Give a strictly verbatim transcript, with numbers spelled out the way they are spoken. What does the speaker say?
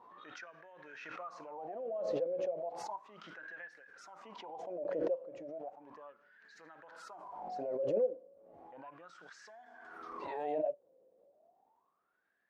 et tu abordes, je sais pas, c'est la loi des lots, hein, si jamais tu abordes cent filles qui t'intéressent, cent filles qui ressemblent aux critères que tu veux de la femme de tes rêves, si tu en abordes cent, c'est la loi du lot. Il y en a bien sur cent, il y en a